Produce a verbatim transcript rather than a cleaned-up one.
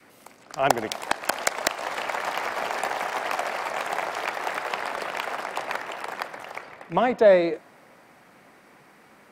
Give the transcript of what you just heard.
I'm going to... My day